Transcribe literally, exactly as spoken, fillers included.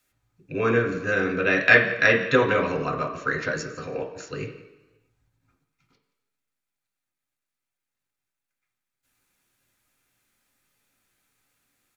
One of them, but I, I I don't know a whole lot about the franchise as a whole, honestly.